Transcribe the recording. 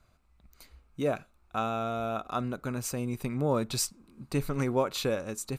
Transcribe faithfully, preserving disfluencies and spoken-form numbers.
yeah, uh, I'm not going to say anything more. Just definitely watch it. It's definitely